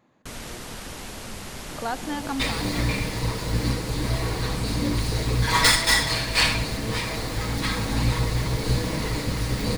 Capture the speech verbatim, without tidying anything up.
Классная компания.